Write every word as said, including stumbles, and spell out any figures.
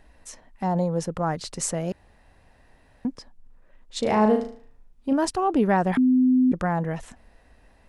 Annie was obliged to say. She added, "You must all be rather to Brandreth."